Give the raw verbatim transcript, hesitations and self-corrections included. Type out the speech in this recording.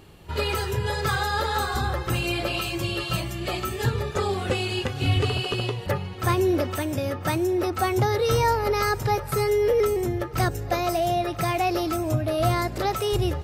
പണ്ട് പണ്ട് പണ്ട് പണ്ടൊരു യോനാപ്പച്ചൻ കപ്പലേറി കടലിലൂടെ യാത്ര തിരിച്ചു.